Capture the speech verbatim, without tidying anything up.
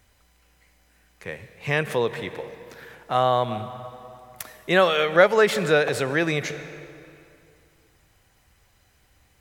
Okay, handful of people. Um, you know, Revelation is a, is a really interesting...